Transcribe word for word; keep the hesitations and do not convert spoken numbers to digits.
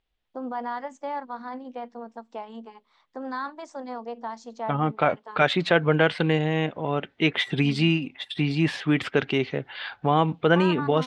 तुम बनारस गए और वहां नहीं गए तो मतलब क्या ही गए। तुम नाम भी सुने होगे काशी चाट कहाँ का, भंडार का। काशी चाट भंडार सुने हैं, और एक श्रीजी, हम्म। श्रीजी स्वीट्स करके एक है। वहाँ पता हाँ नहीं हाँ बहुत